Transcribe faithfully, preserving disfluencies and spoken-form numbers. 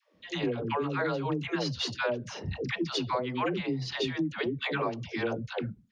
Hilinal polnud väga suurt imestust väärt, et kütusepaagi korgi sai süütu mitme kilovati keerata.